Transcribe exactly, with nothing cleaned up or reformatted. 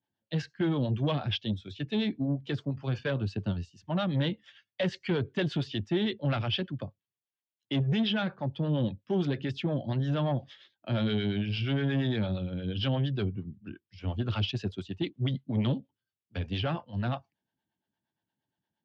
est-ce qu'on doit acheter une société ou qu'est-ce qu'on pourrait faire de cet investissement-là, mais est-ce que telle société, on la rachète ou pas? Et déjà, quand on pose la question en disant euh, « j'ai euh, j'ai envie, de, de, j'ai envie de racheter cette société, oui ou non », ben déjà, on a